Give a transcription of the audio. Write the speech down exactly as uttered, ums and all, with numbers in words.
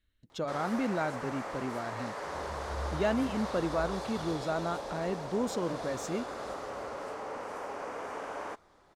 चौरानवे लाख गरीब परिवार हैं, यानी इन परिवारों की रोजाना आय दो सौ रुपए से